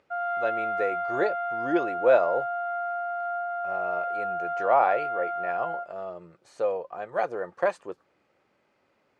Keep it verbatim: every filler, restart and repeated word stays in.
I mean, they grip really well uh, in the dry right now, um, so I'm rather impressed with